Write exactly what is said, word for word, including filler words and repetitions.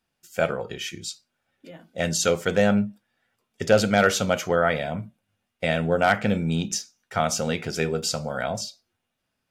federal issues. Yeah. And so for them, it doesn't matter so much where I am, and we're not going to meet constantly because they live somewhere else.